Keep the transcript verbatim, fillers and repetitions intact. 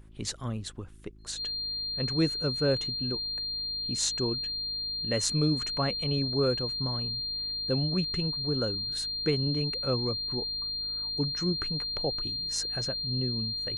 his eyes were fixed, and with averted look he stood, less moved by any word of mine than weeping willows bending o'er a brook, or drooping poppies as at noon they